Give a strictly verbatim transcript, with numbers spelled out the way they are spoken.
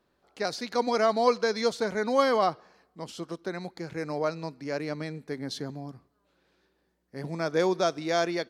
que así como el amor de Dios se renueva, nosotros tenemos que renovarnos diariamente en ese amor. Es una deuda diaria